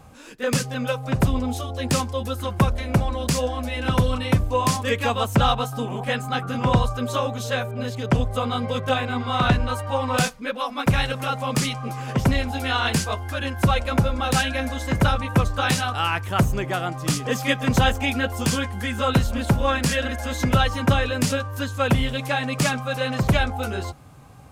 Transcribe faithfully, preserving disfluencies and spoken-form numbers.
Der mit dem Löffel zu nem Shooting kommt, du bist so fucking monoton wie ne Uniform. Dicker, was laberst du? Du kennst Nackte nur aus dem Showgeschäft. Nicht gedruckt, sondern drück deine mal in das Pornoheft. Mir braucht man keine Plattform bieten, ich nehm sie mir einfach. Für den Zweikampf im Alleingang, du stehst da wie versteinert. Ah, krass, ne Garantie. Ich geb den Scheißgegner zurück, wie soll ich mich freuen? Während ich zwischen Leichenteilen sitze, ich verliere keine Kämpfe, denn ich kämpfe nicht.